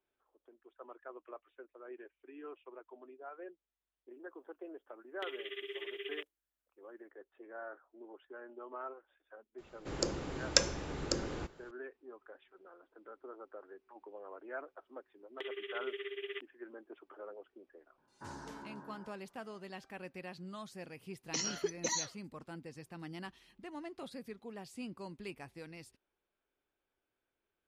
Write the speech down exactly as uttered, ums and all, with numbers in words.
o tempo está marcado pola presenza de aire frío sobre a comunidade e ainda con certa inestabilidade, que favorece que o aire que chega nubosidade do mar se deixa de ser feble e ocasional. As temperaturas da tarde pouco van a variar, as máximas na capital difícilmente superarán os quince grados. En cuanto al estado de las carreteras, no se registran incidencias importantes esta mañana. De momento se circula sin complicaciones.